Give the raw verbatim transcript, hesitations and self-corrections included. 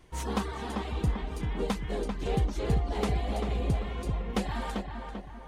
With the